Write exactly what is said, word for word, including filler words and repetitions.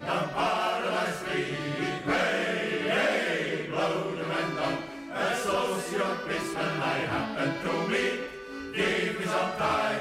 Down Paradise Street way, hey, blow the wind on. A social policeman I happened to meet, gave me some time.